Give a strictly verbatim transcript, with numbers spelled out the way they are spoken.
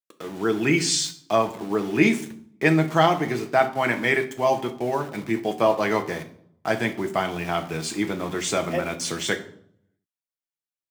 release of relief in the crowd, because at that point it made it twelve to four and people felt like, okay, I think we finally have this, even though there's seven and, minutes or six.